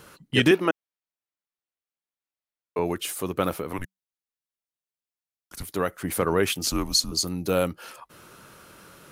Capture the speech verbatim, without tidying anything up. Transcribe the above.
You yep. did mention, which for the benefit of Active Directory Federation services, and um,